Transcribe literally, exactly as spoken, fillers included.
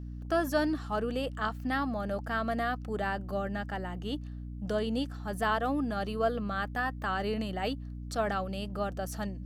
भक्तजनहरूले आफ्ना मनोकामना पुरा गर्नका लागि दैनिक हजारौँ नरिवल माता तारिणीलाई चढाउने गर्दछन्।